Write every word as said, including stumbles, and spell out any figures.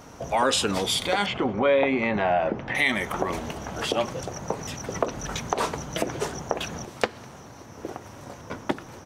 arsenal stashed away in a panic room or something.